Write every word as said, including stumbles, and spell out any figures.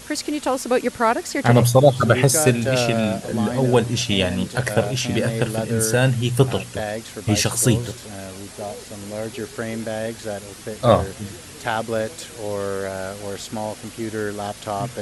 Chris, can you tell us about your products here today? أنا بصراحة بحس الإشي الأول إشي يعني أكثر إشي بيأثر في الإنسان هي فطرته، هي شخصيته. آه. tablet or uh, or small computer, laptop.